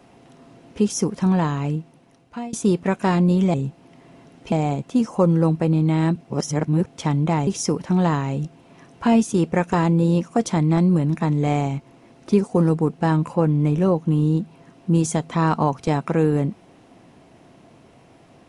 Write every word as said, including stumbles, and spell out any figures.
ภิกษุทั้งหลายภัยสี่ประการนี้แหละแผ่ที่คนลงไปในน้ำวัสรมึกฉันใดภิกษุทั้งหลายภัยสี่ประการนี้ก็ฉันนั้นเหมือนกันแลที่คุณบุตรบางคนในโลกนี้มีศรัทธาออกจากเรือน